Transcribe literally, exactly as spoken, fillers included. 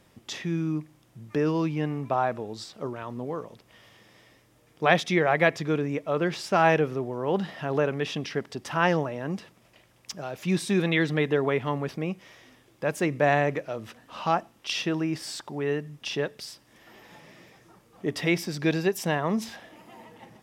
two billion Bibles around the world. Last year, I got to go to the other side of the world. I led a mission trip to Thailand. Uh, a few souvenirs made their way home with me. That's a bag of hot chili squid chips. It tastes as good as it sounds.